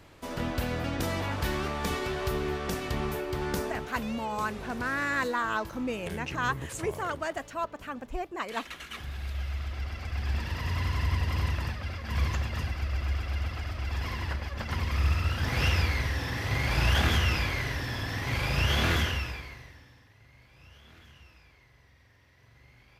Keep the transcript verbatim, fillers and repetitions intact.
แต่พันมอญพม่าลาวเขมรนะคะไม่ทราบว่าจะชอบประทางประเทศไหนล่ะ